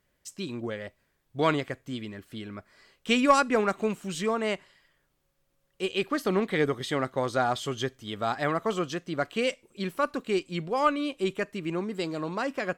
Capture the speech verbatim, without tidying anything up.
distinguere buoni e cattivi nel film. Che io abbia una confusione, e, e questo non credo che sia una cosa soggettiva, è una cosa oggettiva, che il fatto che i buoni e i cattivi non mi vengano mai caratterizzati